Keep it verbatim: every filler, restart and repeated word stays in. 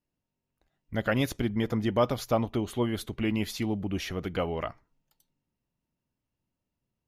Наконец, предметом дебатов станут и условия вступления в силу будущего договора.